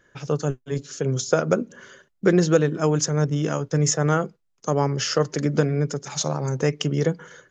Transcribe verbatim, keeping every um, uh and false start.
حاططها ليك في المستقبل. بالنسبة للأول سنة دي أو تاني سنة، طبعا مش شرط جدا إن أنت تحصل على نتائج كبيرة.